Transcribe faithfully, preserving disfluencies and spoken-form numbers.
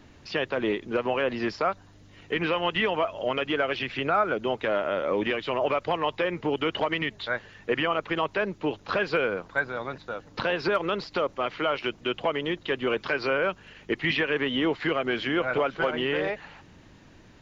est allé. Nous avons réalisé ça. Et nous avons dit, on, va, on a dit à la régie finale, donc à, à, aux directions, on va prendre l'antenne pour deux trois minutes. Ouais. Eh bien, on a pris l'antenne pour treize heures. treize heures non-stop. treize heures non-stop, un flash de, de trois minutes qui a duré treize heures. Et puis j'ai réveillé au fur et à mesure, Alors, toi le premier.